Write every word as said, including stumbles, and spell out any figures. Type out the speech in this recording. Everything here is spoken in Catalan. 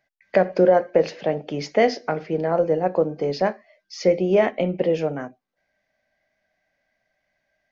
Capturat pels franquistes al final de la contesa seria empresonat.